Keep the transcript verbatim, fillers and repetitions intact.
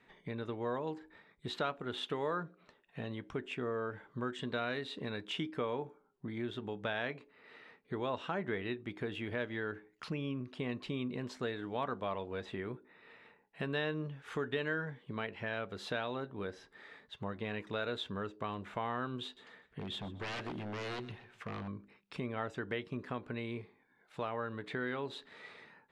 into the world. You stop at a store and you put your merchandise in a Chico reusable bag. You're well hydrated because you have your clean Canteen insulated water bottle with you. And then for dinner, you might have a salad with some organic lettuce from Earthbound Farms, maybe some bread that you made from King Arthur Baking Company flour and materials.